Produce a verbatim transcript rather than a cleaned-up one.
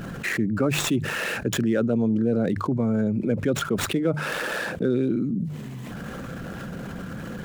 gości, czyli Adama Millera i Kuba Piotrkowskiego.